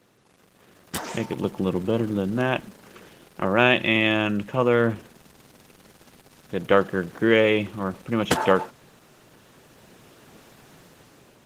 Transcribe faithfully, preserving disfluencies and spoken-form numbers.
Make it look a little better than that. Alright, and color, a darker gray, or pretty much a dark